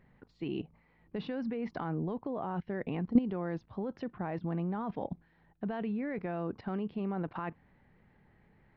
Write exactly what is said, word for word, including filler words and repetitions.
See, the show's based on local author Anthony Doerr's Pulitzer Prize-winning novel. About a year ago, Tony came on the podcast.